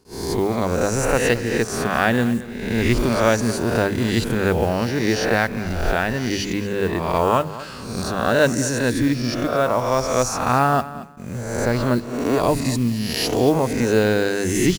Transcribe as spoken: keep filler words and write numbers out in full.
Aber das ist tatsächlich jetzt zum einen ein richtungsweisendes Urteil in Richtung der Branche. Wir stärken die Kleinen, wir stehen hinter den Bauern. Und zum anderen ist es natürlich ein Stück weit auch was, was A, sag ich mal, auf diesen Strom, auf diese Sicht